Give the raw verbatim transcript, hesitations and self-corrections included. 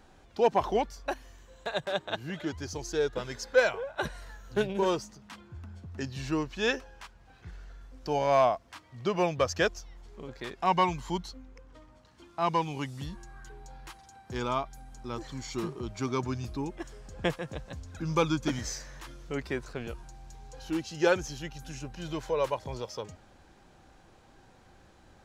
Toi, par contre, vu que tu es censé être un expert du poste et du jeu au pied, tu auras deux ballons de basket, okay. un ballon de foot, un ballon de rugby, et là, la touche euh, Joga Bonito, une balle de tennis. Ok, très bien. Celui qui gagne, c'est celui qui touche le plus de fois la barre transversale.